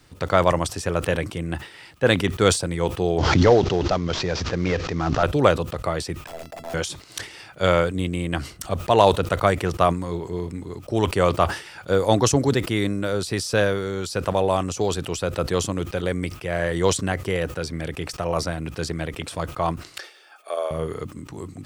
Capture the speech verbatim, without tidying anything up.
Totta kai varmasti siellä teidänkin, teidänkin työssäni joutuu, joutuu tämmöisiä sitten miettimään, tai tulee totta kai sitten myös ö, niin, niin, palautetta kaikilta ö, kulkijoilta. Ö, onko sun kuitenkin siis se, se tavallaan suositus, että jos on nyt lemmikkejä ja jos näkee, että esimerkiksi tällaiseen nyt esimerkiksi vaikka